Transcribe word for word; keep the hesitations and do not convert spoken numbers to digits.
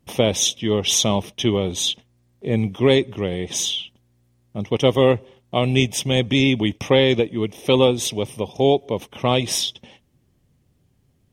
manifest yourself to us in great grace. And whatever our needs may be, we pray that you would fill us with the hope of Christ,